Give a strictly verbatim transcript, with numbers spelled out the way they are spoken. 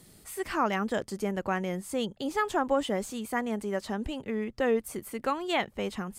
思考两者之间的关联性，影像传播学系三年级的陈品瑜对于此次公演非常